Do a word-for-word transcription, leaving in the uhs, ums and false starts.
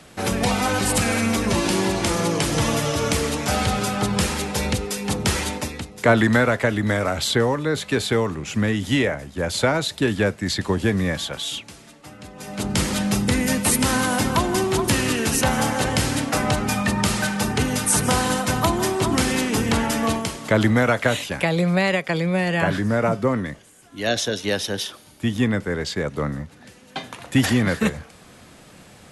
Καλημέρα, καλημέρα σε όλες και σε όλους. Με υγεία για σας και για τις οικογένειές σας. Καλημέρα Κάτια. Καλημέρα, καλημέρα. Καλημέρα Αντώνη. Γεια σας, γεια σας. Τι γίνεται ρε εσύ Αντώνη? Τι γίνεται?